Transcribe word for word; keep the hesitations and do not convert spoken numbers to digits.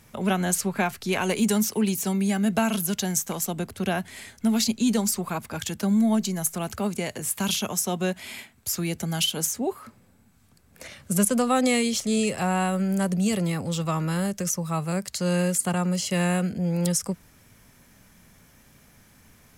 ubrane słuchawki, ale idąc ulicą mijamy bardzo często osoby, które no właśnie idą w słuchawkach, czy to młodzi, nastolatkowie, starsze osoby. Psuje to nasz słuch? Zdecydowanie, jeśli e, nadmiernie używamy tych słuchawek, czy staramy się mm, skupić